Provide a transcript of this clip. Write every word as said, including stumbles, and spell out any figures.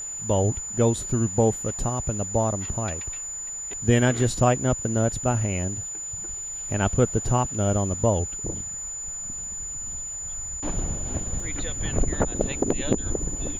bolt goes through both the top and the bottom pipe. Then I just tighten up the nuts by hand, and I put the top nut on the bolt. Reach up in here and I take the other